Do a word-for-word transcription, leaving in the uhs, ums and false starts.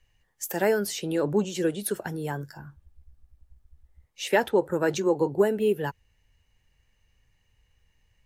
starając się nie obudzić rodziców ani Janka. Światło prowadziło go głębiej w las.